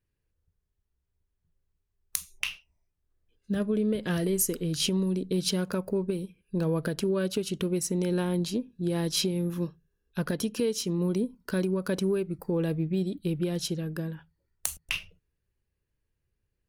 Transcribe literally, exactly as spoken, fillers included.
Nabulime aleese ekimuli ekya kakobe nga wakati waakyo kitobese ne langi ya kyenvu. Akati k'ekimuli kali wakati w'ebikoola bibiri ebya kiragala.